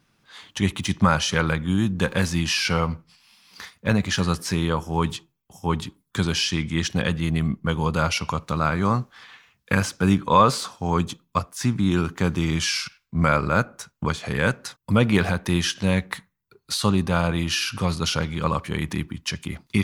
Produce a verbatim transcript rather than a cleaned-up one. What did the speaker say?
csak egy kicsit más jellegű, de ez is, ennek is az a célja, hogy, hogy közösségi és ne egyéni megoldásokat találjon. Ez pedig az, hogy a civilkedés mellett vagy helyett a megélhetésnek szolidáris gazdasági alapjait építse ki. És